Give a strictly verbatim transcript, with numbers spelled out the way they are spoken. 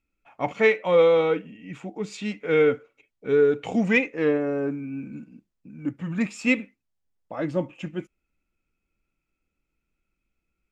Après, heu, il faut aussi, heu heu, trouver, heu, le public cible. Par exemple, tu peux